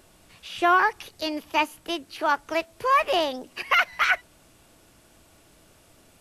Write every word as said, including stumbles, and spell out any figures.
Shark-infested chocolate pudding.